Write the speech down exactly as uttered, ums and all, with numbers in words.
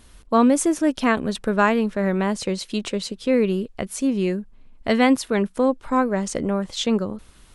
While Missus LeCount was providing for her master's future security at Seaview, events were in full progress at North Shingle.